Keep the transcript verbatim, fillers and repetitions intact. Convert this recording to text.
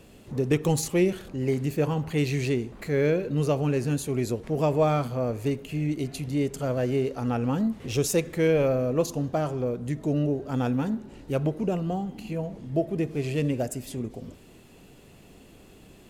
de déconstruire les différents préjugés que nous avons les uns sur les autres. Pour avoir vécu, étudié et travaillé en Allemagne, je sais que lorsqu'on parle du Congo en Allemagne, il y a beaucoup d'Allemands qui ont beaucoup de préjugés négatifs sur le Congo.